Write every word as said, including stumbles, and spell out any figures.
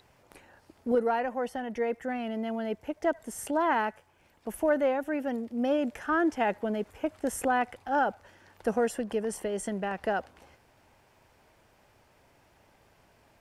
would ride a horse on a draped rein, and then when they picked up the slack, before they ever even made contact, when they picked the slack up, the horse would give his face and back up.